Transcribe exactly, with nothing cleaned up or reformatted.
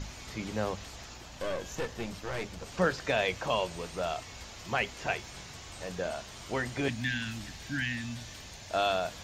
to, you know, uh, set things right. The first guy I called was uh, Mike Tyson, and uh, we're good now, we're friends. Uh,